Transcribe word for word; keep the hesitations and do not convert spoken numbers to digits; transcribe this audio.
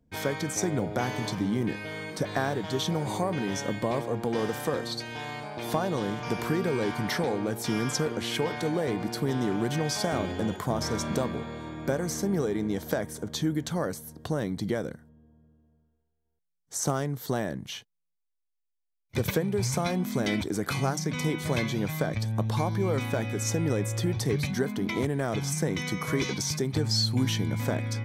affected signal back into the unit to add additional harmonies above or below the first. Finally, the pre-delay control lets you insert a short delay between the original sound and the processed double, better simulating the effects of two guitarists playing together. Sine flange. The Fender sine flange is a classic tape flanging effect, a popular effect that simulates two tapes drifting in and out of sync to create a distinctive swooshing effect.